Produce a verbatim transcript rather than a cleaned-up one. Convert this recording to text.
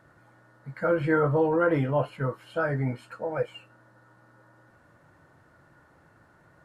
Because you have already lost your savings twice.